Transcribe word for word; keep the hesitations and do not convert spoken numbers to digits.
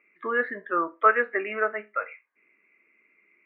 Estudios introductorios de libros de historia.